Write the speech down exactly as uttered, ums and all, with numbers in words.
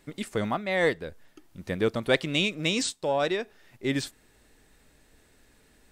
E foi uma merda, entendeu? Tanto é que nem, nem história eles